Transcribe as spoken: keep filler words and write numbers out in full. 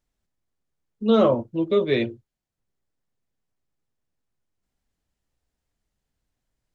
Não, nunca vi.